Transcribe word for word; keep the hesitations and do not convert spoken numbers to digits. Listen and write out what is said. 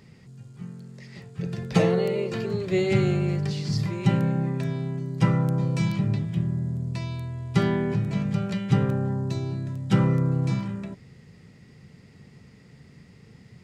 But the panic invades his fear.